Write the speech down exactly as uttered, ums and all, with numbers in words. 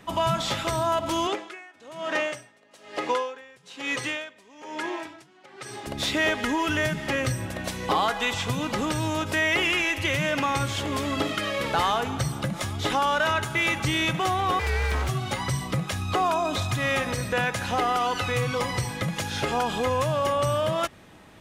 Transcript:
বুকে ধরে করেছি যে ভুল, সে ভুলেতে আজ শুধু দেই যে মাসুল। তাই সারাটি জীবন কষ্টের দেখা পেল সহজ।